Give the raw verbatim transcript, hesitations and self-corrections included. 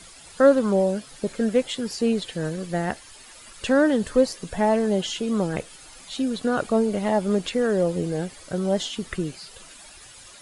Furthermore, the conviction seized her that, turn and twist the pattern as she might, she was not going to have material enough unless she pieced.